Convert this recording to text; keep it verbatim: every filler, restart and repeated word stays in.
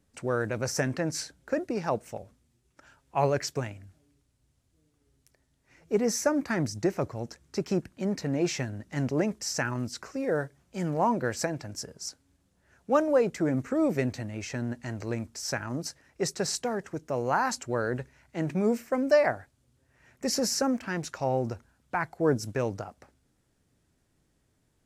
word of a sentence could be helpful. I'll explain. It is sometimes difficult to keep intonation and linked sounds clear in longer sentences. One way to improve intonation and linked sounds is to start with the last word and move from there. This is sometimes called backwards build-up.